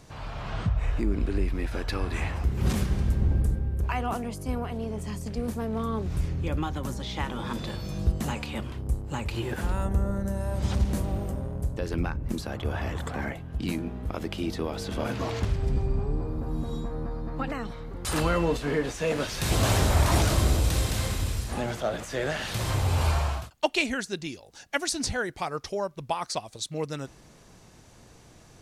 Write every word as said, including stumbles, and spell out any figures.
You wouldn't believe me if I told you. I don't understand what any of this has to do with my mom. Your mother was a shadow hunter, like him, like you. There's a map inside your head, Clary. You are the key to our survival. What now? The werewolves are here to save us. Never thought I'd say that. Okay, here's the deal. Ever since Harry Potter tore up the box office more than a